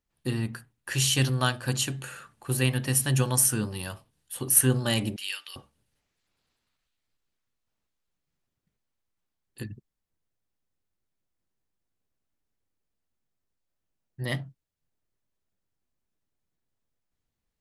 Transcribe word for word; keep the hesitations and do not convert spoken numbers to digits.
e, k- kış yarından kaçıp kuzeyin ötesine Jon'a sığınıyor. So- sığınmaya gidiyordu. E, Ne?